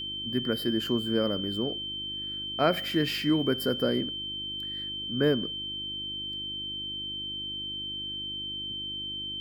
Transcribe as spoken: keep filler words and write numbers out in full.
déplacer des choses vers la maison. Af ksheyesh shiur betzataim, même